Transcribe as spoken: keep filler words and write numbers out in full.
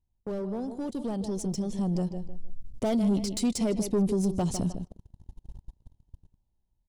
Boil one quart of lentils until tender. Then heat two tablespoonfuls of butter.